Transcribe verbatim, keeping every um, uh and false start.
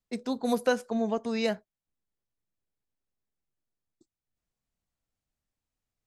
¿Y tú cómo estás? ¿Cómo va tu día?